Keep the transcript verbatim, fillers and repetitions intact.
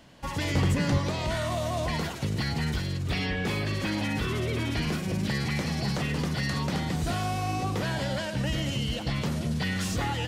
Somebody let me try